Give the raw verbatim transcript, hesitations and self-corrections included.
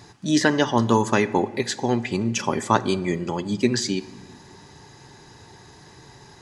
醫生一看到肺部 X 光片才發現原來已經是